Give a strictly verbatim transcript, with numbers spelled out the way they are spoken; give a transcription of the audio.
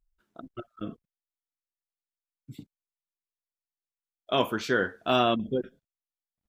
Uh, oh, for sure. Um, but